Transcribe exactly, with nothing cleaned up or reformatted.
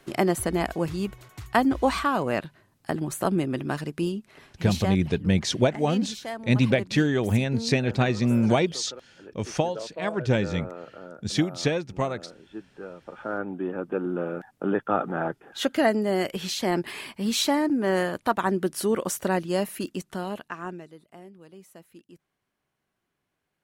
أنا سناء وهيب أن أحاور المصمم المغربي company that makes wet ones, antibacterial hand sanitizing wipes, of false advertising. The suit says the products. شكرا هشام. هشام طبعا بتزور أستراليا في إطار عمل الآن وليس في إطار